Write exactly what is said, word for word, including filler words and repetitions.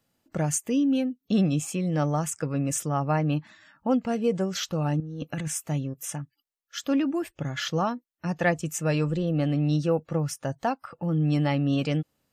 Простыми и не сильно ласковыми словами он поведал, что они расстаются, что любовь прошла, а тратить свое время на нее просто так он не намерен.